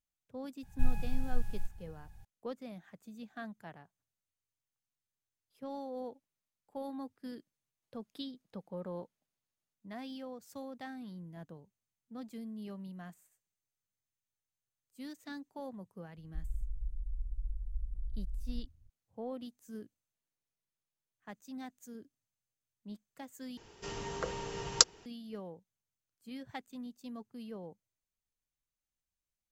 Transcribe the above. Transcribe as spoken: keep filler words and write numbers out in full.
当日の電話受付はごぜんはちじはんから。表を項目、時、ところ、内容相談員などの順に読みます。じゅうさんこうもくあります。いち、法律。はちがつみっか水曜、じゅうはちにち木曜。